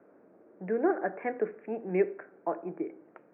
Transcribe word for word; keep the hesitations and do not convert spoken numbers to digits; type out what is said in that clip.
Do not attempt to feed milk or eat it.